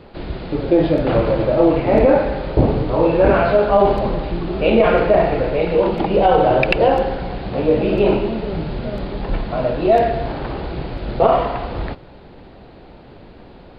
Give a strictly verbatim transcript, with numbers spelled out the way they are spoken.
سسبنشن يبقى اول حاجه اقول ان انا عشان اوصل كاني عملتها كده كاني قلت دي اوت على كده هي دي ان على دي صح؟